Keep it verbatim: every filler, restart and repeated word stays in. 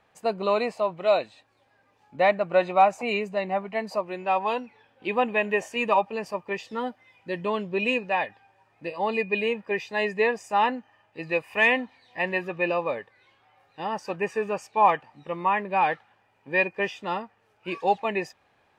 It's the glories of Braj, that the Brajvasis, the inhabitants of Vrindavan, even when they see the opulence of Krishna, they don't believe that. They only believe Krishna is their son, is their friend, and is the beloved. Uh, so this is the spot, Brahman Ghat, where Krishna, he opened his